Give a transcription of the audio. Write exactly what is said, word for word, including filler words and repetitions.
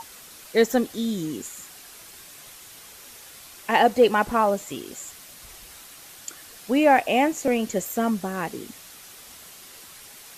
There's some ease. I update my policies. We are answering to somebody.